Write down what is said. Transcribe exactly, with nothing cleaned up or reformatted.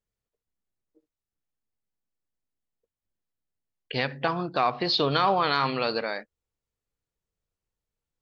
Cape Town काफी सुना हुआ नाम लग रहा है।